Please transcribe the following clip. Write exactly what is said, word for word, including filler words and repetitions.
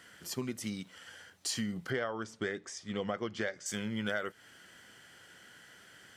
opportunity to pay our respects. You know, Michael Jackson, you know, had a